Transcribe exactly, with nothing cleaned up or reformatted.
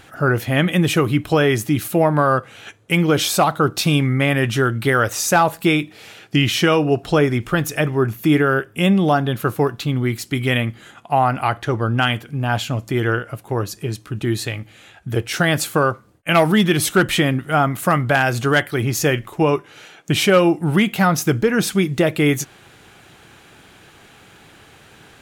heard of him. In the show, he plays the former English soccer team manager Gareth Southgate. The show will play the Prince Edward Theatre in London for fourteen weeks beginning on October ninth. National Theatre, of course, is producing The Transfer. And I'll read the description um, from Baz directly. He said, quote, "The show recounts the bittersweet decades